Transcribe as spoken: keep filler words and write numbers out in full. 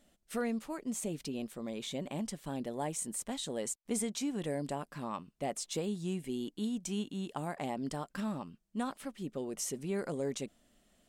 For important safety information and to find a licensed specialist, visit Juvederm dot com. That's J U V E D E R M dot com. Not for people with severe allergic...